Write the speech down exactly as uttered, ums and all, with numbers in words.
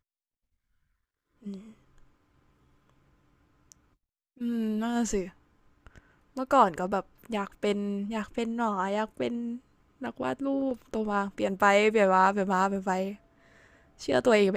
อืมอืมนั่นน่ะสิเมื่อก่อนก็แบบอยากเป็นอยากเป็นหนออยากเป็นนักวาดรูปตัวมาเปลี่ยนไปเปลี่ยนมาเปลี่ยนมาเปลี่ยนไปเชื่อตัวเอง